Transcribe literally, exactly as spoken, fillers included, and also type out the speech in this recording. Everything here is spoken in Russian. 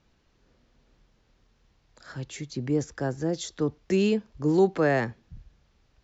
хочу тебе сказать что ты глупая